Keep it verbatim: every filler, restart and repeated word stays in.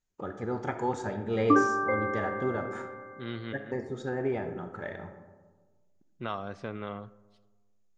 cualquier otra cosa, inglés o literatura, pf, Ujú. ¿qué sucedería? No creo. No, eso no.